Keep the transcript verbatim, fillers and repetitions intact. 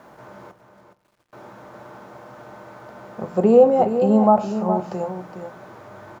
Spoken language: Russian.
время и маршруты